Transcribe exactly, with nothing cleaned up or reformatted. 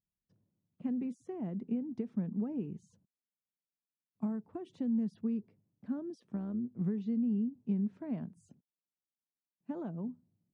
can be said in different ways. Our question this week comes from Virginie in France. Hello,